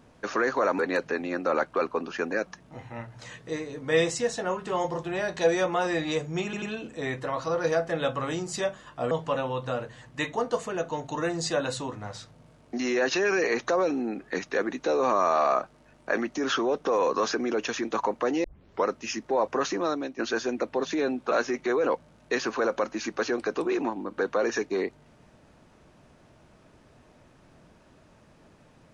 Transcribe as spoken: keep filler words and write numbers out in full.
Frejo venía teniendo a la actual conducción de A T E. Uh-huh. Eh, me decías en la última oportunidad que había más de diez mil eh, trabajadores de A T E en la provincia, hablamos para votar. ¿De cuánto fue la concurrencia a las urnas? Y ayer estaban este, habilitados a, a emitir su voto doce mil ochocientos compañeros, participó aproximadamente un sesenta por ciento, así que bueno, esa fue la participación que tuvimos. Me parece que